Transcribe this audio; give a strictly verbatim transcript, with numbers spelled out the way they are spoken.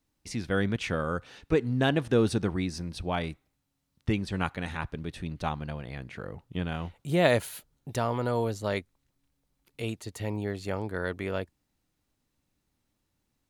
He's very mature, but none of those are the reasons why things are not going to happen between Domino and Andrew, you know? Yeah, if Domino was like eight to ten years younger, it'd be like,